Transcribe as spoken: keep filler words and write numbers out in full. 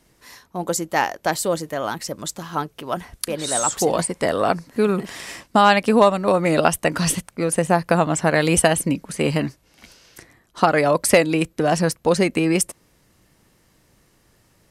Onko sitä, tai suositellaanko semmoista hankkivan pienille lapsille? Suositellaan, kyllä. Mä oon ainakin huomannut omien lasten kanssa, että kyllä se sähköhammasharja lisäsi niin kuin siihen harjaukseen liittyvää sellaista positiivista.